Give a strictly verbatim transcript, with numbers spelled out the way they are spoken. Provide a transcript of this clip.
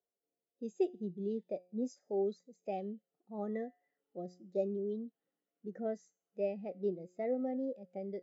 He said he believed that Miss Ho's stamp honour was genuine because there had been a ceremony attended